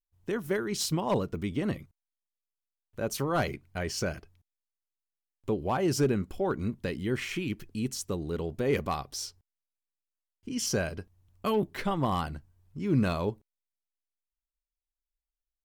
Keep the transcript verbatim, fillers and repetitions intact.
They're very small at the beginning." "That's right," I said. "But why is it important that your sheep eats the little baobabs?" He said, "Oh, come on, you know."